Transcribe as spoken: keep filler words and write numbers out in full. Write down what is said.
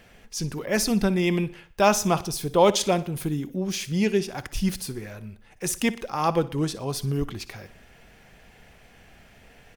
Es sind U S-Unternehmen, das macht es für Deutschland und für die E U schwierig, aktiv zu werden. Es gibt aber durchaus Möglichkeiten.